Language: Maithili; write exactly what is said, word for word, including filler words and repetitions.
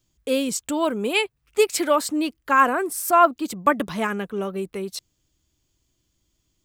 एहि स्टोरमे तीक्ष्ण रोशनीक कारण सब किछु बड्ड भयानक लगैत अछि।